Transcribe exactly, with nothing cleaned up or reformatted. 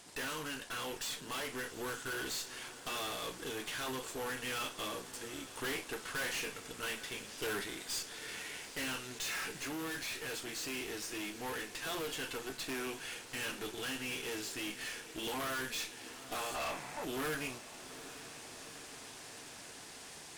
down and out migrant workers uh, in the California of the Great Depression of the nineteen thirties. And George, as we see, is the more intelligent of the two, and Lenny is the large, uh, learning